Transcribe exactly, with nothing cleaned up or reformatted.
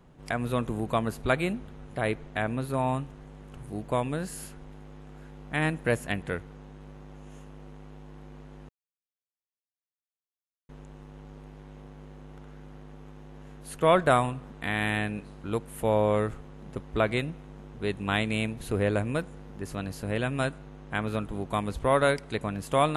Amazon to WooCommerce plugin, type Amazon to WooCommerce and press enter. Scroll down and look for the plugin with my name, Suhail Ahmed. This one is Suhail Ahmed. Amazon to WooCommerce product. Click on install now.